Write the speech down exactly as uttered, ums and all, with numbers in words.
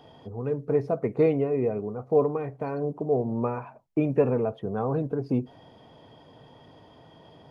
es una empresa pequeña y de alguna forma están como más interrelacionados entre sí.